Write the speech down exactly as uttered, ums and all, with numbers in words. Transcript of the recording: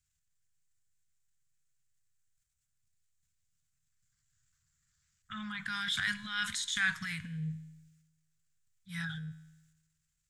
Oh my gosh, I loved Jack Layton. Yeah.